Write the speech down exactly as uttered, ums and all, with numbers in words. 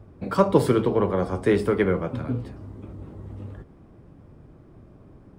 カットするところから撮影しておけばよかったなって。